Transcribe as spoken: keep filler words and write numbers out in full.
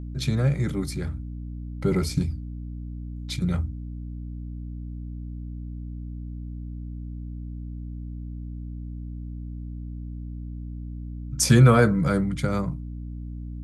China y Rusia. Pero sí, China. Sí, no, hay, hay mucha,